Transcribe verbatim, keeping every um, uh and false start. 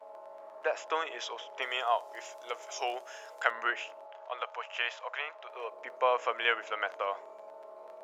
That stone is also teaming up with the whole Cambridge on the purchase, according to the people familiar with the matter.